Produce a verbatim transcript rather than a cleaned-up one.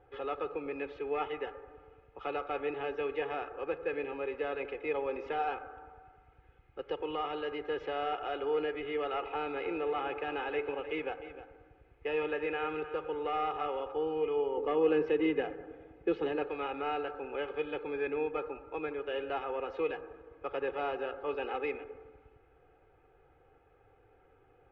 خلقكم من نفس واحدة وخلق منها زوجها وبث منهما رجالا كثيرا ونساء واتقوا الله الذي تساءلون به والأرحام إن الله كان عليكم رقيبا يا أيها الذين آمنوا اتقوا الله وقولوا قولا سديدا يصلح لكم أعمالكم ويغفر لكم ذنوبكم ومن يطع الله ورسوله فقد فاز فوزا عظيما.